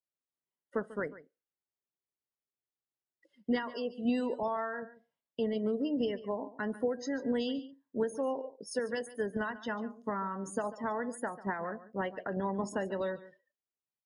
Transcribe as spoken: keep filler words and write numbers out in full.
for free. Now, if you are in a moving vehicle, unfortunately, whistle service does not jump from cell tower to cell tower like a normal cellular